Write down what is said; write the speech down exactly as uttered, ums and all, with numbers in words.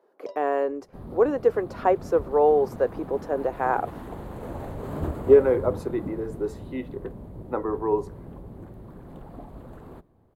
And what are the different types of roles that people tend to have? Yeah, no, absolutely. There's this huge different number of roles.